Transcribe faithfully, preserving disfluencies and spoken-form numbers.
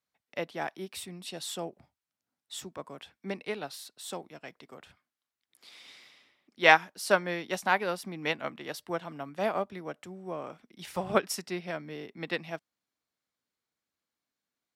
at jeg ikke synes, jeg sov super godt. Men ellers sov jeg rigtig godt. Ja, som øh, jeg snakkede også med min mand om det. Jeg spurgte ham om, hvad oplever du og, i forhold til det her med, med den her